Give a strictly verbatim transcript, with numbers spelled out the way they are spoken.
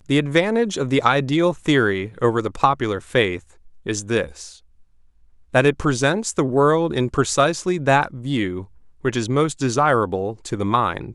The advantage of the ideal theory over the popular faith is this, that it presents the world in precisely that view which is most desirable to the mind.